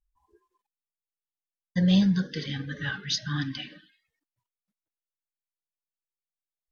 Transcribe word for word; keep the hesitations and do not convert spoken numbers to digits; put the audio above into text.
The man looked at him without responding.